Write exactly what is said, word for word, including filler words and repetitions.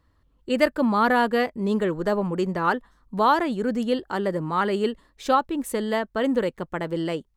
இதற்கு மாறாக, நீங்கள் உதவ முடிந்தால், வார இறுதியில் அல்லது மாலையில் ஷாப்பிங் செல்ல பரிந்துரைக்கப்படவில்லை.